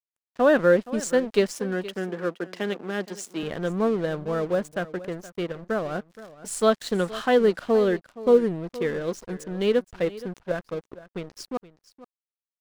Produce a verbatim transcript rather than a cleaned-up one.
However, he sent gifts in return to Her Britannic Majesty, and among them were a West African state umbrella, a selection of highly colored clothing materials, and some native pipes and tobacco for the Queen to smoke.